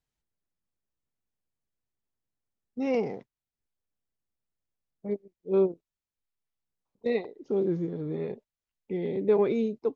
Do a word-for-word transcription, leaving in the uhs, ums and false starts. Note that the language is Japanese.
ねえ。うん、うん。ね、そうですよね。ええ、でもいいと